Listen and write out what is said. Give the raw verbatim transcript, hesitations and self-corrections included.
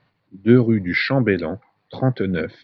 deux rue du Chambellan, trente-neuf,